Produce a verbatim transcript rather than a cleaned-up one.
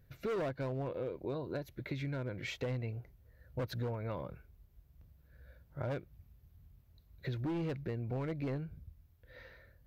I feel like I want, uh, well, that's because you're not understanding what's going on, right? Because we have been born again.